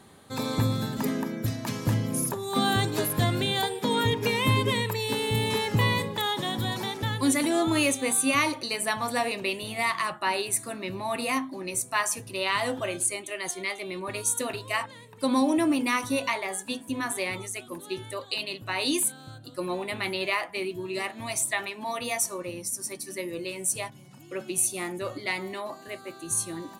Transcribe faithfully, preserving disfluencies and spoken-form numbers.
Un saludo muy especial, les damos la bienvenida a País con Memoria, un espacio creado por el Centro Nacional de Memoria Histórica como un homenaje a las víctimas de años de conflicto en el país y como una manera de divulgar nuestra memoria sobre estos hechos de violencia, propiciando la no repetición